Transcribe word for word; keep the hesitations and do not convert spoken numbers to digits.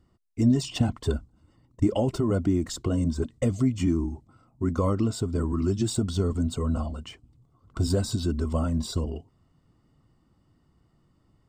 In this chapter, the Alter Rebbe explains that every Jew, regardless of their religious observance or knowledge, possesses a divine soul.